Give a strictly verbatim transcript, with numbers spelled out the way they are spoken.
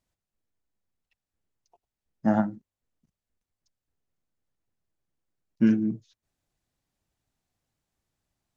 हाँ। हम्म।